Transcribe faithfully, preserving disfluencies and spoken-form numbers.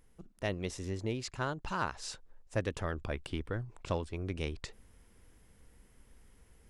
Then missus's niece can't pass," said the turnpike keeper, closing the gate.